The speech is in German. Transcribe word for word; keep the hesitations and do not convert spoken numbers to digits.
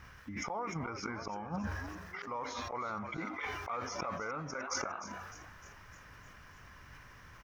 Die folgende Saison schloss Olympique als Tabellensechster ab.